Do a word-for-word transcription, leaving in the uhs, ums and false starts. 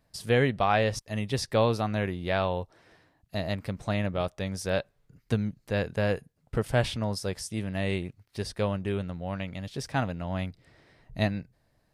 It's very biased, and he just goes on there to yell and, and complain about things that the that that professionals like Stephen A. just go and do in the morning, and it's just kind of annoying. And